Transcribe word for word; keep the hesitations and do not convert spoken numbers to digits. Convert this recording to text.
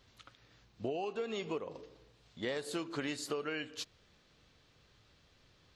모든 입으로 예수 그리스도를